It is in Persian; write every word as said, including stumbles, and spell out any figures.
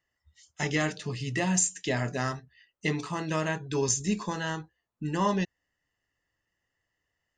اگر تهیدست گردم امکان دارد دزدی کنم نام